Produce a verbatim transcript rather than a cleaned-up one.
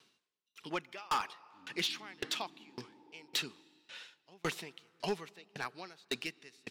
what God is trying to talk you into. Overthinking, overthinking. I want us to get this.